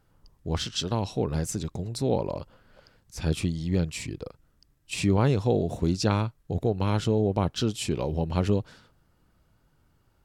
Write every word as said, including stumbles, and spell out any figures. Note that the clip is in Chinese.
我是直到后来自己工作了才去医院取的。取完以后我回家，我跟我妈说我把痣取了，我妈说